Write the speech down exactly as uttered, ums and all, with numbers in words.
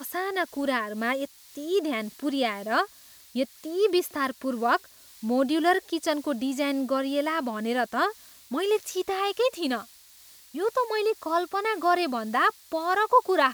ससाना कुराहरूमा यति ध्यान पुऱ्याएर यति विस्तारपूर्वक मोड्युलर किचनको डिजाइन गरिएला भनेर त मैले चिताएकै थिइनँ। यो त मैले कल्पना गरेभन्दा परको कुरा!